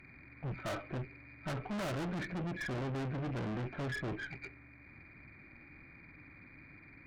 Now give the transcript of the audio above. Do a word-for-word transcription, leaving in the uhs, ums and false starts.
Infatti, alcuna redistribuzione dei dividendi tra i soci.